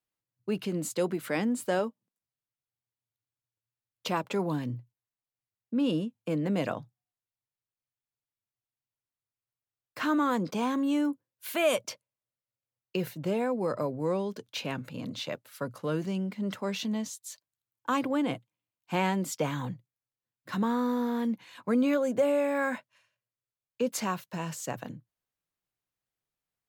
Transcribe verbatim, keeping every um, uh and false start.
We can still be friends, though. Chapter one. Me in the middle. Come on, damn you! Fit! If there were a world championship for clothing contortionists, I'd win it, hands down. Come on, we're nearly there. It's half past seven.